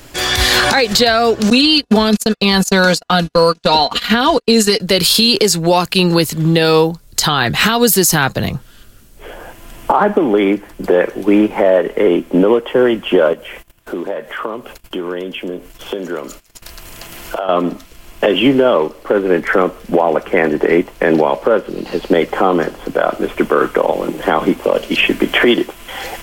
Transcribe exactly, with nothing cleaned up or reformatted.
All right, Joe, we want some answers on Bergdahl. How is it that he is walking with no time? How is this happening? I believe that we had a military judge who had Trump derangement syndrome. Um, as you know, President Trump, while a candidate and while president, has made comments about Mister Bergdahl and how he thought he should be treated.